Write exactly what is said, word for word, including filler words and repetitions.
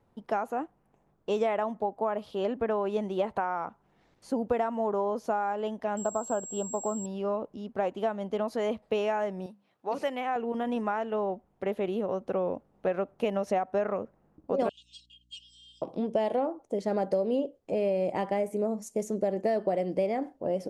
mi casa. Ella era un poco argel, pero hoy en día está súper amorosa, le encanta pasar tiempo conmigo y prácticamente no se despega de mí. ¿Vos tenés algún animal o preferís otro perro que no sea perro? No, Otro... un perro, se llama Tommy. Eh, acá decimos que es un perrito de cuarentena, pues